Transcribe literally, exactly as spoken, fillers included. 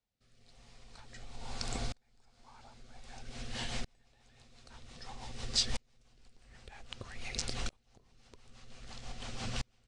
That creates